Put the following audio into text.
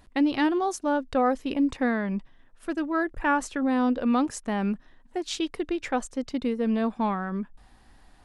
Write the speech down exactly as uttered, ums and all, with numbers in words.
and the animals loved Dorothy in turn, for the word passed around amongst them that she could be trusted to do them no harm.